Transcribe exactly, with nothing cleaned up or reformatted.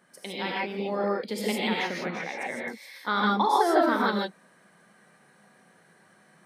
any eye cream or just any extra moisturizer. Um, also, if I'm on a